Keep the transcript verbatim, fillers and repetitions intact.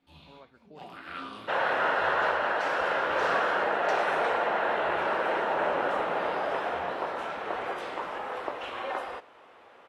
Or like recording.